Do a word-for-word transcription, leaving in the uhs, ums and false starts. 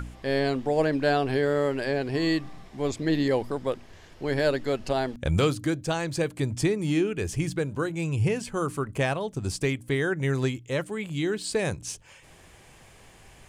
and brought him down here, and, and he was mediocre, but we had a good time. And those good times have continued as he's been bringing his Hereford cattle to the state fair nearly every year since.